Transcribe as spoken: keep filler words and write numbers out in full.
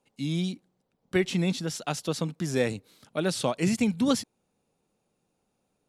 e pertinente à situação do P I S R. Olha só, existem duas